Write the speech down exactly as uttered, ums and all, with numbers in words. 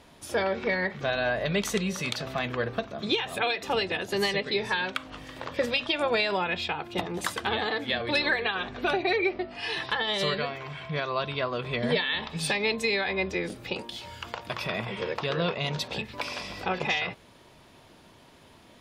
So here. But uh, it makes it easy to find where to put them. Yes, so. Oh, it totally does. And then Super if you easy. have, because we give away a lot of Shopkins. Yeah, um, yeah we believe it or not. um, so we're going, we got a lot of yellow here. Yeah, so I'm gonna do, I'm gonna do pink. Okay, yellow and pink. Okay.